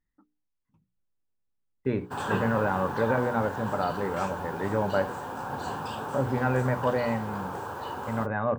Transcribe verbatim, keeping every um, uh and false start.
Sí, es en ordenador. Creo que había una versión para la Play, vamos, el de ello me parece- al final es mejor en, en ordenador.